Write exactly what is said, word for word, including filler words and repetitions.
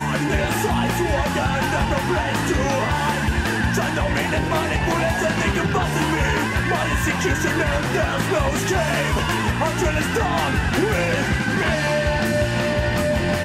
There's no escape until it's done with me.